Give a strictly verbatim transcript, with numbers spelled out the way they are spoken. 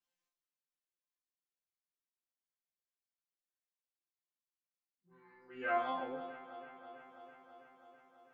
Hm, ja, auch.